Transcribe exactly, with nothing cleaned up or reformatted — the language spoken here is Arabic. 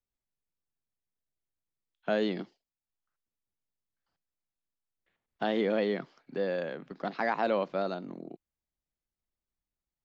ايوه، ايوه، ايوه، ده بتكون حاجة حلوة فعلا.